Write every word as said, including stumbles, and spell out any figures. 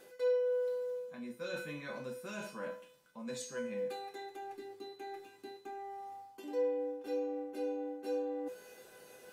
and your third finger on the third fret on this string here.